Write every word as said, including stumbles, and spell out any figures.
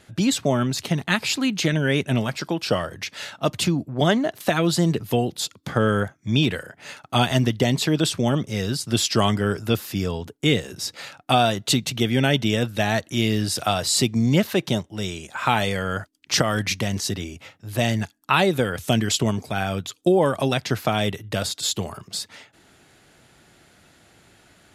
bee swarms can actually generate an electrical charge up to one thousand volts per meter. Uh, and the denser the swarm is, the stronger the field is. Uh, to, to give you an idea, that is uh, significantly higher charge density than either thunderstorm clouds or electrified dust storms.